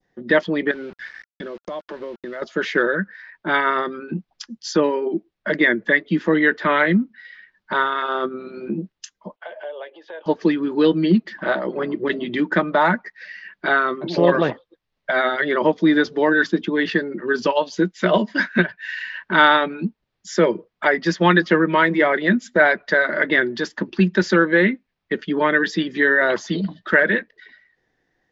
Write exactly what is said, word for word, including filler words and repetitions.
definitely been, you know, thought-provoking, that's for sure. Um, so again, thank you for your time. Um, like you said, hopefully we will meet uh, when, when you do come back. Um, Absolutely. Or, uh, you know, hopefully this border situation resolves itself. um, so I just wanted to remind the audience that, uh, again, just complete the survey if you want to receive your uh, C E credit.